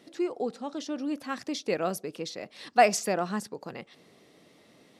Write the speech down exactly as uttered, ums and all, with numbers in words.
توی اتاقش رو روی تختش دراز بکشه و استراحت بکنه.